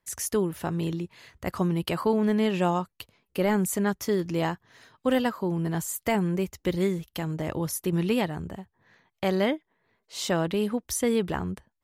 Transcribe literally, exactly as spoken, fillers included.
storfamilj där kommunikationen är rak, gränserna tydliga och relationerna ständigt berikande och stimulerande. Eller kör det ihop sig ibland?